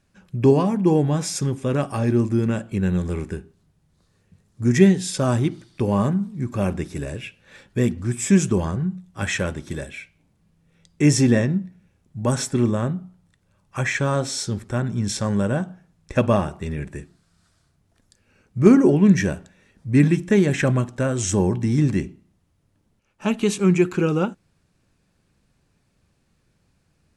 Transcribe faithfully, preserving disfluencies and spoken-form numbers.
doğar doğmaz sınıflara ayrıldığına inanılırdı. Güce sahip doğan yukarıdakiler ve güçsüz doğan aşağıdakiler. Ezilen, bastırılan aşağı sınıftan insanlara teba denirdi. Böyle olunca birlikte yaşamakta zor değildi. Herkes önce krala,